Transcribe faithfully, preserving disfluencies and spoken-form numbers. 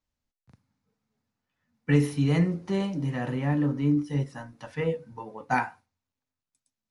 Presidente de la Real Audiencia de Santa Fe, Bogotá.